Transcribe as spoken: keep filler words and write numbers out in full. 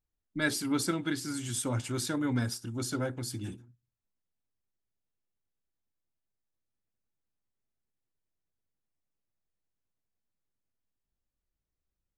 Mestre, você não precisa de sorte, você é o meu mestre, você vai conseguir.